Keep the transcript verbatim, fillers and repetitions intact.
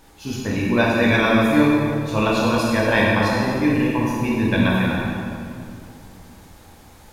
Sus películas de graduación son las obras que atraen más atención y reconocimiento internacional.